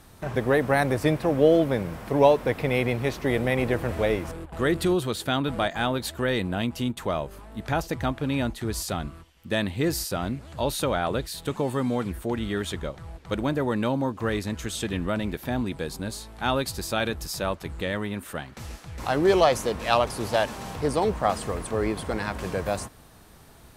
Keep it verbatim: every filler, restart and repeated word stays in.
The Gray brand is interwoven throughout the Canadian history in many different ways. Gray Tools was founded by Alex Gray in nineteen twelve. He passed the company on to his son. Then his son, also Alex, took over more than forty years ago. But when there were no more Grays interested in running the family business, Alex decided to sell to Gary and Frank. I realized that Alex was at his own crossroads where he was going to have to divest.